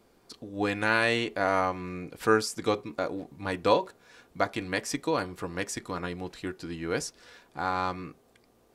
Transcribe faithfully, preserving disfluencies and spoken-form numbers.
when I um, first got uh, my dog back in Mexico. I'm from Mexico and I moved here to the U S. Um,